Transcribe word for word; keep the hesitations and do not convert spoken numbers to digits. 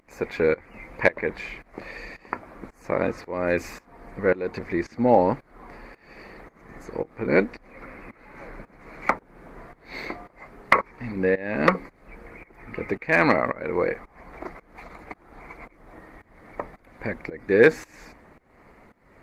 such a package. Size-wise, relatively small. Let's open it. In there, get the camera right away. Packed like this.